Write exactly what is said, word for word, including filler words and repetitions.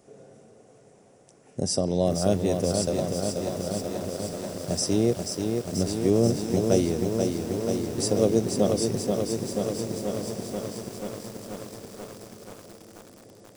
نسأل الله العافية والسلامة. أسير مسجون مقيد بسبب معصية.